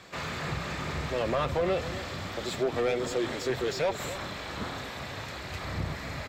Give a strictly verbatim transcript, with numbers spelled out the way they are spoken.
Not a mark on it. I'll just walk around it so you can see for yourself.